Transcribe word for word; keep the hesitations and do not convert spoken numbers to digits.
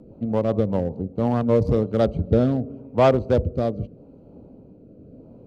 em Morada Nova. Então, a nossa gratidão, vários deputados